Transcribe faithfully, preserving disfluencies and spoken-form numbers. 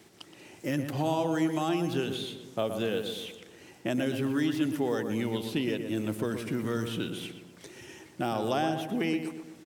And Paul reminds us of this. And there's a reason for it, and you will see it in the first two verses. Now, last week,